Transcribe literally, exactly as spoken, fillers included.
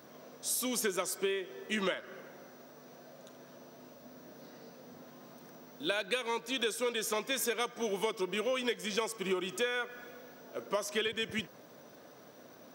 sous ces aspects humains. La garantie des soins de santé sera pour votre bureau une exigence prioritaire parce que les députés